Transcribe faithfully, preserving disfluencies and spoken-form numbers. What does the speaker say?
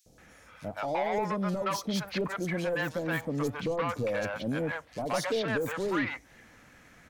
Now, all of the notes and scriptures and everything from this broadcast, and this, like I said, they're free.